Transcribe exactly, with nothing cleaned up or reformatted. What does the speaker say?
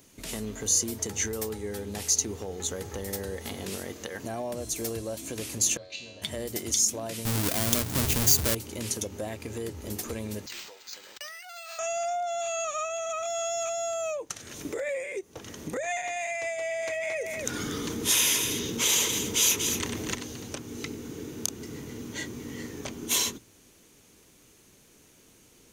You can proceed to drill your next two holes right there and right there. Now all that's really left for the construction of the head is sliding the armor punching spike into the back of it and putting the two bolts in it. Breathe! Breathe!